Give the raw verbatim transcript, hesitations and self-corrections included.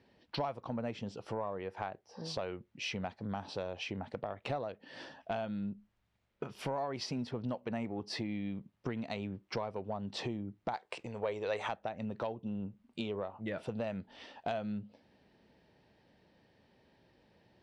driver combinations that Ferrari have had. Mm. So Schumacher Massa, Schumacher Barrichello. Um, Ferrari seem to have not been able to bring a driver one two back in the way that they had that in the golden era yeah. for them. Um,